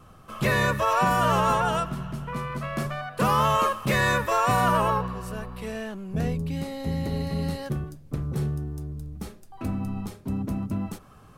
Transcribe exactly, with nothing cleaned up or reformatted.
Give up. Don't give up. 'Cause I can't make it.